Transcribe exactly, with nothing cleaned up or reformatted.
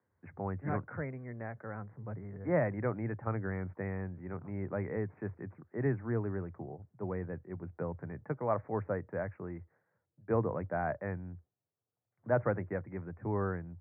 There's points. You're you not craning your neck around somebody either. Yeah, and you don't need a ton of grandstands. You don't need, like, it's just, it's, it is really, really cool the way that it was built. And it took a lot of foresight to actually build it like that. And that's where I think you have to give the tour and